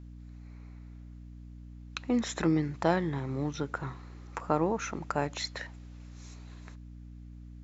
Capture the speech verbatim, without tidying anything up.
инструментальная музыка в хорошем качестве